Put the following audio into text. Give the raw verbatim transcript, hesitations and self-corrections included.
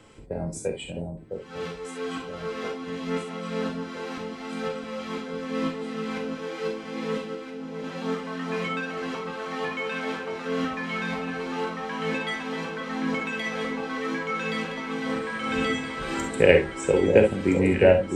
down section, up section, okay, so we definitely need that.